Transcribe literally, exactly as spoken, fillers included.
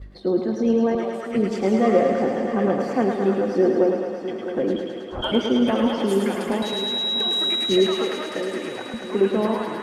说就是因为以前的人可能他们看书就是为了可以开心当初，然后汲取真理，比如说。